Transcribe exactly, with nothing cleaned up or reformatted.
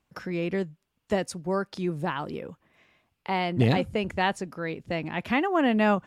creator that's work you value. And yeah. I think that's a great thing. I kind of want to know,